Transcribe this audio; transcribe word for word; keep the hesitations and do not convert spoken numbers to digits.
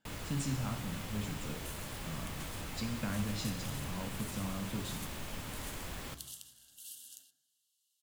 甚至他可能会选择呃惊呆在现场，然后不知道要做什么。